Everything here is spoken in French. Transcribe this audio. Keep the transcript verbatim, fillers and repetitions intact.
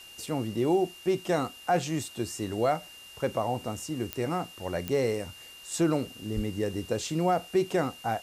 vidéo, Pékin ajuste ses lois, préparant ainsi le terrain pour la guerre. Selon les médias d'État chinois, Pékin a